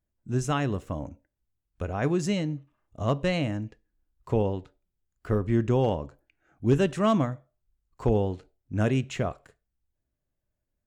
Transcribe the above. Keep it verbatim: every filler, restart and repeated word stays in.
the xylophone. But I was in a band called Curb Your Dog with a drummer called Nutty Chuck.